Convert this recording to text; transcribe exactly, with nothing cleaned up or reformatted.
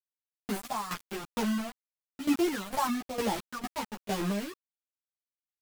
Lửa là điều không mới, nhưng với lửa lâm tôi lại sống một cuộc đời mới.